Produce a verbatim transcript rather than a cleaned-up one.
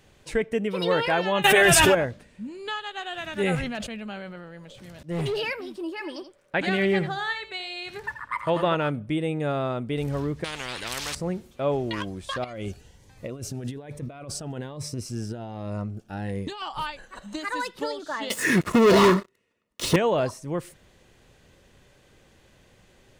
Trick didn't even work. I won fair and square. No, no, no, no, no, no, no, no. Rematch, rematch, rematch, rematch. Can you hear me? Can you hear me? I can hear you. Hi, babe. Hold on, I'm beating, uh, I'm beating Haruka on uh, arm wrestling. Oh, sorry. Hey, listen, would you like to battle someone else? This is, um, I... No, I... This How do is I kill bullshit. You guys? Will you kill us? We're...